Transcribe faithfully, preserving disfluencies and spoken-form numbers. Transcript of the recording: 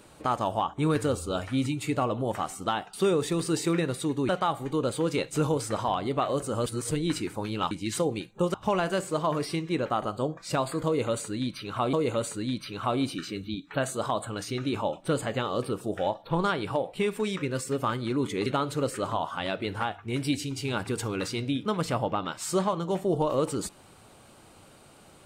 大造化，因为这时已经去到了末法时代，所有修士修炼的速度在大幅度的缩减。之后石浩啊也把儿子和石村一起封印了，以及寿命都在。后来在石浩和先帝的大战中，小石头也和石义秦昊也和石义秦昊一起献祭。在石浩成了先帝后，这才将儿子复活。从那以后，天赋异禀的石凡一路崛起，比当初的石浩还要变态，年纪轻轻啊就成为了先帝。那么小伙伴们，石浩能够复活儿子